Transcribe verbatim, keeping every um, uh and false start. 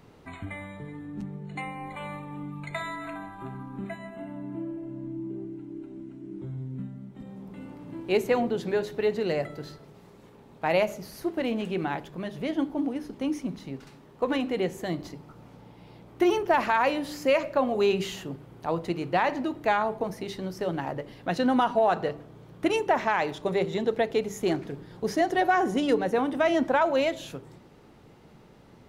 Esse é um dos meus prediletos. Parece super enigmático, mas vejam como isso tem sentido. Como é interessante. trinta raios cercam o eixo. A utilidade do carro consiste no seu nada. Imagina uma roda. trinta raios convergindo para aquele centro. O centro é vazio, mas é onde vai entrar o eixo.